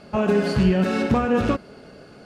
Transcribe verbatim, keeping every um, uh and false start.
parecía para